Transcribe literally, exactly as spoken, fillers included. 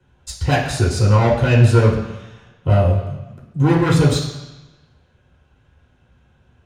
Texas, and all kinds of uh, rumors of